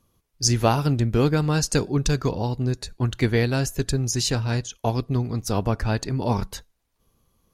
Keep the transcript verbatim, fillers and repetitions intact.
Sie waren dem Bürgermeister untergeordnet und gewährleisteten Sicherheit, Ordnung und Sauberkeit im Ort.